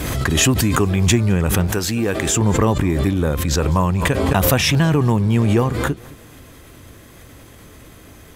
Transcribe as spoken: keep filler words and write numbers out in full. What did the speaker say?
Cresciuti con l'ingegno e la fantasia che sono proprie della fisarmonica, affascinarono New York